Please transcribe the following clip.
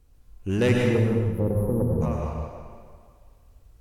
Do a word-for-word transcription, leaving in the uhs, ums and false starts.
Legion Warszawa.